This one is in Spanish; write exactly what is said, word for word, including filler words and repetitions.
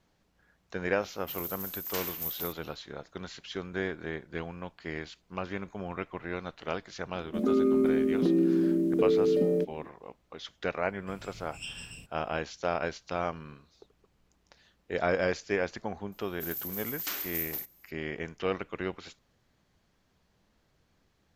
Tendrías absolutamente todos los museos de la ciudad, con excepción de, de- de uno que es más bien como un recorrido natural que se llama las Grutas del Nombre de Dios. Que pasas por, por subterráneo, no entras a, a- a esta, a esta, mm, eh, a, a este, a este conjunto de, de túneles que, que en todo el recorrido pues